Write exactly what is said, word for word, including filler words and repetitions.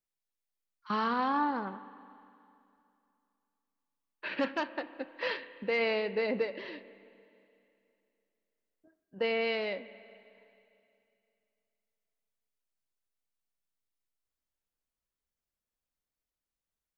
아, 네, 네, 네. 네.